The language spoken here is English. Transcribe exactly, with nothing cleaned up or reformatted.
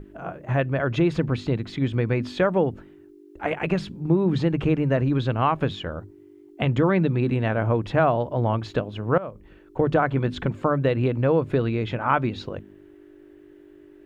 uh, had, or Jason Burstyn, excuse me, made several, I, I guess, moves indicating that he was an officer, and during the meeting at a hotel along Stelzer Road. Court documents confirmed that he had no affiliation, obviously,